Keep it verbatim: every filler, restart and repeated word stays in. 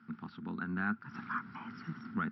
possible, and that right.